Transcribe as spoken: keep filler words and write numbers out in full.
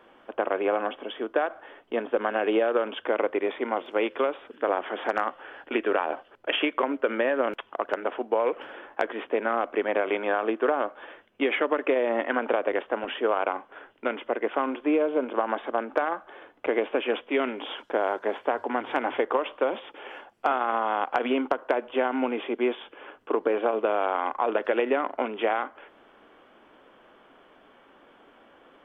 aterraria a la nostra ciutat i ens demanaria doncs, que retiréssim els vehicles de la façana litoral. Així com també doncs, el camp de futbol existent a la primera línia del litoral. I això perquè hem entrat a aquesta moció ara? Doncs perquè fa uns dies ens vam assabentar que aquestes gestions que, que està començant a fer Costes eh, havia impactat ja en municipis propers al de, al de Calella, on ja